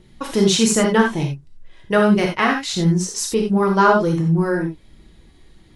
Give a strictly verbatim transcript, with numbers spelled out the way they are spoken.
Often she said nothing, knowing that actions speak more loudly than words.